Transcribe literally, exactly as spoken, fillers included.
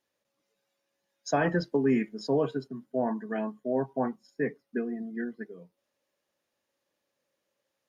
Scientists believe the Solar System formed around four point six billion years ago.